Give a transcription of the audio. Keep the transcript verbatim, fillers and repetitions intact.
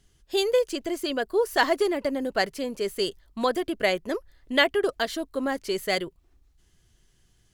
హిందీ చిత్రసీమకు సహజ నటనను పరిచయం చేసే మొదటి ప్రయత్నం నటుడు అశోక్ కుమార్ చేశారు.